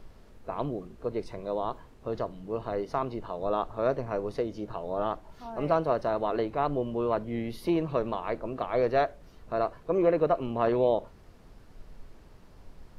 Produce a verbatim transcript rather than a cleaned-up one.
減緩個疫情嘅話，佢就唔會係三字頭噶啦，佢一定係會四字頭噶啦。咁爭在就係話你而家會唔會話預先去買咁解嘅啫，係啦。咁如果你覺得唔係喎，